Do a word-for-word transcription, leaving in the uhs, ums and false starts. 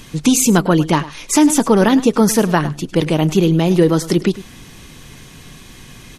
Altissima qualità, senza coloranti e conservanti, per garantire il meglio ai vostri piccoli.